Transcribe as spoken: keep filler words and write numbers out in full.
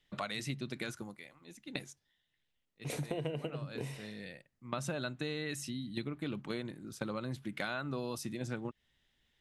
aparece y tú te quedas como que, ¿ese quién es? Este, bueno, este, más adelante sí, yo creo que lo pueden, se lo van explicando. Si tienes algún